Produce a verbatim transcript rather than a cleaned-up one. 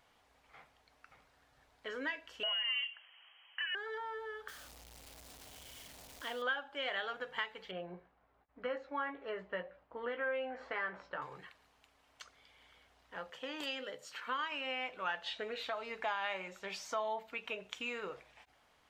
Isn't that cute? Ah, I loved it. I love the packaging. This one is the glittering sandstone. Okay, let's try it. Watch, let me show you guys. They're so freaking cute.